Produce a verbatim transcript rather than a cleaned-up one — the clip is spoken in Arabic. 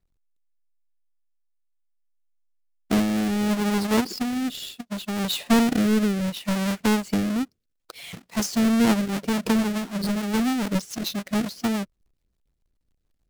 بالنسبة لي مش مش مش فان أوي للشعراويز يعني، باحس إن هُم أغنيتين كده اللي أنا حافظاهم ليهم بس عشان كانوا أصلًا